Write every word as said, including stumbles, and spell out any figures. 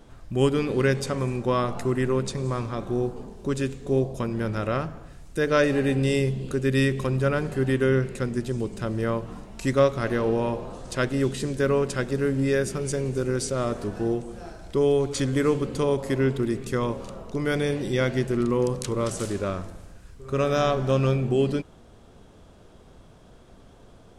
모든 오래 참음과 교리로 책망하고 꾸짖고 권면하라. 때가 이르리니 그들이 건전한 교리를 견디지 못하며 귀가 가려워 자기 욕심대로 자기를 위해 선생들을 쌓아두고 또 진리로부터 귀를 돌이켜 꾸며낸 이야기들로 돌아서리라. 그러나 너는 모든